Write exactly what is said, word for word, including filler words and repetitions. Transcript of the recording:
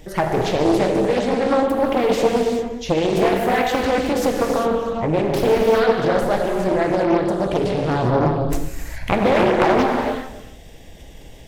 have to change that division to multiplication, change that fraction to a reciprocal, and then carry on just like it was a regular multiplication problem. And then